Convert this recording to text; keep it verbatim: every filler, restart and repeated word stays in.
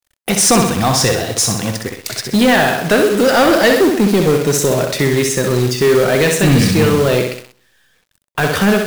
It's something. I'll say that. It's something. It's great. It's great. Yeah. That, that, I, I've been thinking about this a lot too recently too. I guess I just mm-hmm. feel like I've kind of